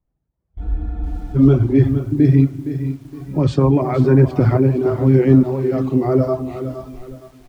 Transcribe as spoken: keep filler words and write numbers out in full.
به به وأسأل الله عز وجل يفتح علينا ويعيننا وإياكم على